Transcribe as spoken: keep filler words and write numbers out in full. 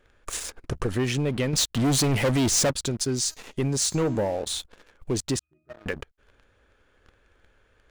The provision against using heavy substances in the snowballs was discarded.